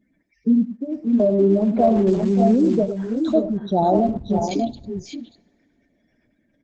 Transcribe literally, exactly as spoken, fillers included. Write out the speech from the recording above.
Une petite montagne humide tropicale qui